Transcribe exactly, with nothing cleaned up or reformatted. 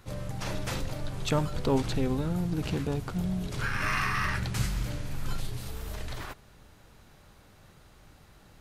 Jump ao table do Quebec.